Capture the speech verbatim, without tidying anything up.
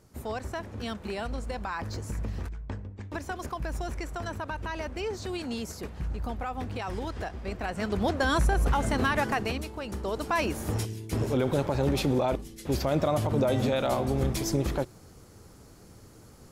Força e ampliando os debates. Conversamos com pessoas que estão nessa batalha desde o início e comprovam que a luta vem trazendo mudanças ao cenário acadêmico em todo o país. Eu lembro quando eu passei no vestibular, só entrar na faculdade já era algo muito significativo.